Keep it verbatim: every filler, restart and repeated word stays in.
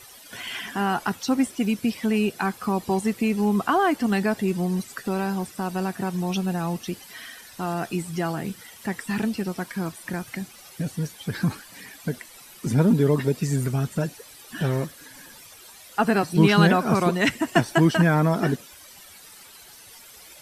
A čo by ste vypichli ako pozitívum, ale aj to negatívum, z ktorého sa veľakrát môžeme naučiť uh, ísť ďalej? Tak zhrňte to tak v skratke. Ja si myslím, že tak zhrnúť rok dvetisícdvadsať. Uh, a teraz nie len o korone. A slušne áno, ale